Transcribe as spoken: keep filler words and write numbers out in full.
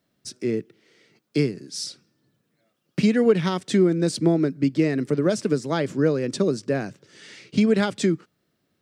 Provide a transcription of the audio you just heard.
it is. Peter would have to, in this moment, begin, and for the rest of his life, really, until his death, he would have to